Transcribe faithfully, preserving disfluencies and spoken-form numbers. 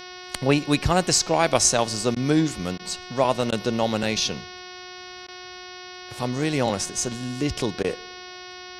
we, we kind of describe ourselves as a movement rather than a denomination. If I'm really honest, it's a little bit